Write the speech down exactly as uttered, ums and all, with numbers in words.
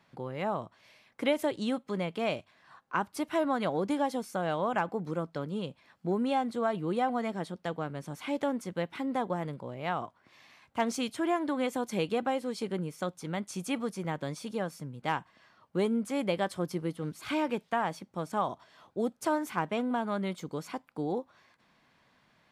거예요. 그래서 이웃분에게 앞집 할머니 어디 가셨어요? 라고 물었더니 몸이 안 좋아 요양원에 가셨다고 하면서 살던 집을 판다고 하는 거예요. 당시 초량동에서 재개발 소식은 있었지만 지지부진하던 시기였습니다. 왠지 내가 저 집을 좀 사야겠다 싶어서 오천사백만 원을 주고 샀고